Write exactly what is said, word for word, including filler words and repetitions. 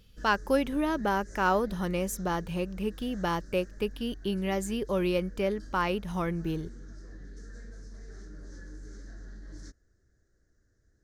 পাকৈঢোৰা বা কাও ধনেশ বা ঢেকঢেকী বা টেকটেকী ইংৰাজী অৰিয়েণ্টেল পাইড হৰ্ণবিল